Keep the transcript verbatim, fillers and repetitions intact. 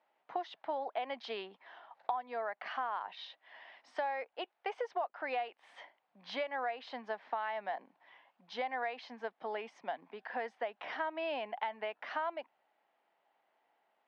push-pull energy on your Akash. So it, this is what creates generations of firemen, generations of policemen, because they come in and their karmic